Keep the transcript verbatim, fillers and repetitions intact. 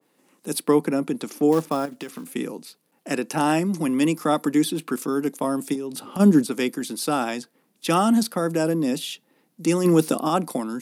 that's broken up into four or five different fields. At a time when many crop producers prefer to farm fields hundreds of acres in size, John has carved out a niche dealing with the odd corners